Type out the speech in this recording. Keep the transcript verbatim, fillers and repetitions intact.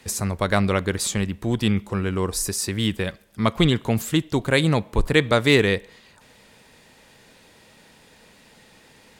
stanno pagando l'aggressione di Putin con le loro stesse vite. Ma quindi il conflitto ucraino potrebbe avere